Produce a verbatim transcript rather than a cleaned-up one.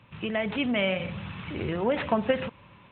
Il a dit, mais où est-ce qu'on peut trouver